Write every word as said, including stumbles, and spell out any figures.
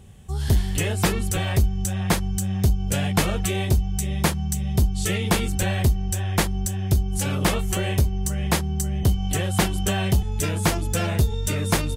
Guess who's back? Back again. Shady's back. Tell a friend. Guess who's back? Guess who's back? Guess who's